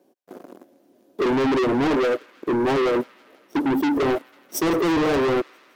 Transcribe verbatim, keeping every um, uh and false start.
El nombre Amaya, en maya, significa cerca del agua